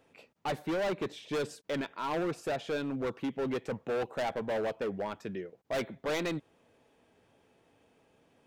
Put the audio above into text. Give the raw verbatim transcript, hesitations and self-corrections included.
I feel like it's just an hour session where people get to bull crap about what they want to do. Like, Brandon...